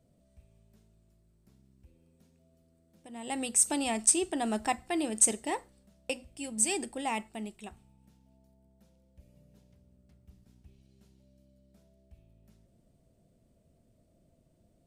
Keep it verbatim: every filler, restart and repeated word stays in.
இப்போ நல்லா மிக்ஸ் பண்ணியாச்சு. இப்போ நம்ம கட் பண்ணி வச்சுருக்க எக் க்யூப்ஸே இதுக்குள்ளே ஆட் பண்ணிக்கலாம்.